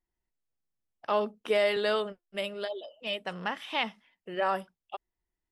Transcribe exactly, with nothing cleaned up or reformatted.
Ok luôn, đang lơ lửng ngay tầm mắt ha. Rồi,